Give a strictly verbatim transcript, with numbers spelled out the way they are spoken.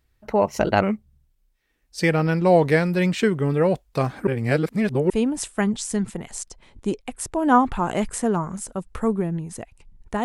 påföljden. Sedan en lagändring tjugohundraåtta famous French symphonist, the exponent par excellence of program music.